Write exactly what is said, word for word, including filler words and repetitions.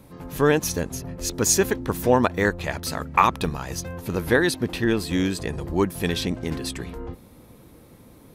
For instance, specific Performa air caps are optimized for the various materials used in the wood finishing industry.